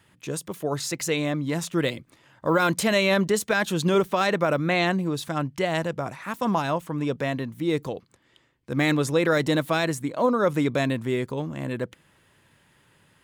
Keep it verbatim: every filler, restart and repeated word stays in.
just before six a.m. yesterday. Around ten a.m., dispatch was notified about a man who was found dead about half a mile from the abandoned vehicle. The man was later identified as the owner of the abandoned vehicle, and it appears